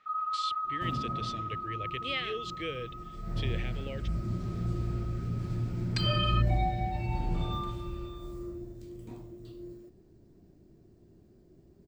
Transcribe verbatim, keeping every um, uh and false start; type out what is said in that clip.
experienced it to some degree. Like it yeah. feels good to have a large.